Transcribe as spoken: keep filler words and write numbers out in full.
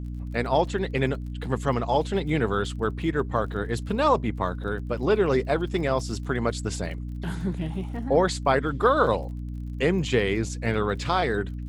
an alternate in an from an alternate universe where Peter Parker is Penelope Parker, but literally everything else is pretty much the same. Okay. Or Spider-Girl, M J's and a retired